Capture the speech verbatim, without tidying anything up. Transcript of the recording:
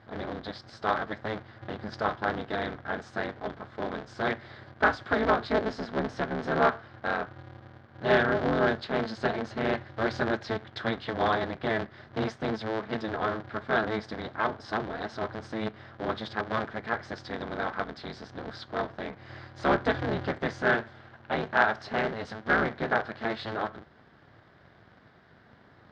and it will just start everything, and you can start playing your game and save on performance. So that's pretty much it. This is Win seven Zilla. Uh, There, we want to change the settings here, very similar to TwinkUI, and again, these things are all hidden. I would prefer these to be out somewhere so I can see, or just have one-click access to them without having to use this little scroll thing. So I'd definitely give this an eight out of ten. It's a very good application. I